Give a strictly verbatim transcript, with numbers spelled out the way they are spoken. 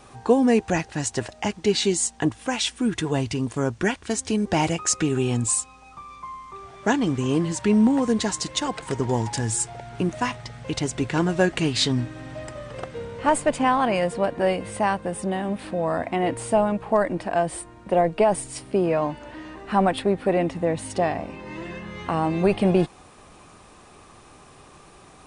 Gourmet breakfast of egg dishes and fresh fruit awaiting for a breakfast-in-bed experience. Running the inn has been more than just a job for the Walters. In fact, it has become a vocation. Hospitality is what the South is known for, and it's so important to us that our guests feel how much we put into their stay. Um, we can be